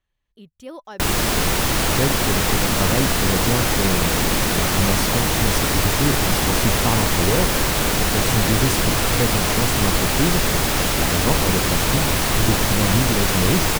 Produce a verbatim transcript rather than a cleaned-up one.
এতিয়াও